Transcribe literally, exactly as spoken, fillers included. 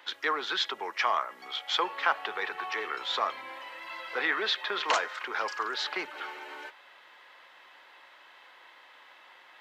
irresistible charms so captivated the jailer's son that he risked his life to help her escape.